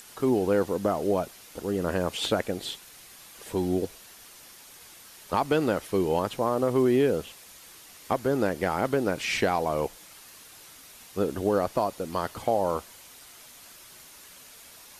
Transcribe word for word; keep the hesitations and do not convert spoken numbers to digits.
cool there for about, what, three and a half seconds. Fool. I've been that fool. That's why I know who he is. I've been that guy. I've been that shallow that, where I thought that my car